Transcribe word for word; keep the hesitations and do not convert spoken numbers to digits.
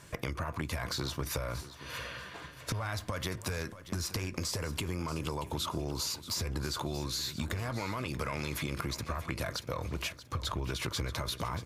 in property taxes with uh, the last budget. The, the state, instead of giving money to local schools, said to the schools, you can have more money, but only if you increase the property tax bill, which put school districts in a tough spot.